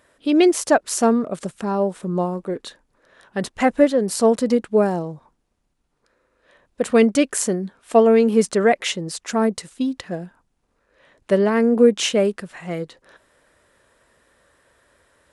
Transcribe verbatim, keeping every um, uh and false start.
He minced up some of the fowl for Margaret, and peppered and salted it well. But when Dixon, following his directions, tried to feed her, the languid shake of head